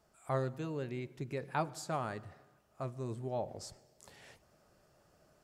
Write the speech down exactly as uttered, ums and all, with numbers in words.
our ability to get outside of those walls.